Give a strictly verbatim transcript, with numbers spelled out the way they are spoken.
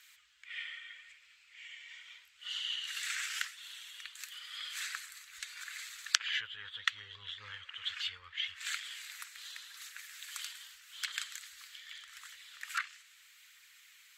Что-то я такие не знаю, кто такие вообще.